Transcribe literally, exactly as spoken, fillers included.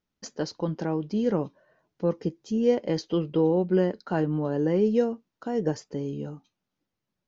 Estas kontraŭdiro, por ke tie estus duoble kaj muelejo kaj gastejo.